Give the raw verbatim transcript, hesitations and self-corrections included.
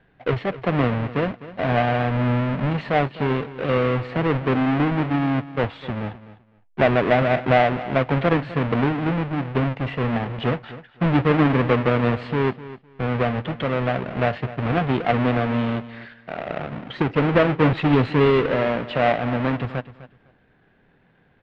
Esattamente, ehm, mi sa che eh, sarebbe lunedì prossimo. La, la, la, la, la, la conferenza sarebbe lunedì ventisei maggio, quindi per noi andrebbe bene se prendiamo tutta la, la, la settimana lì, almeno mi, uh, se ti mi dà un consiglio se uh, c'è al momento fatto